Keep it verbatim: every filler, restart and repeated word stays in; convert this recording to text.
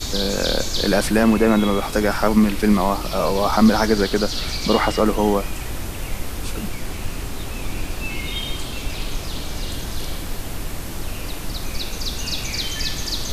آه، الافلام، ودايما لما بحتاج احمل فيلم او او احمل حاجه زي كده بروح اساله هو.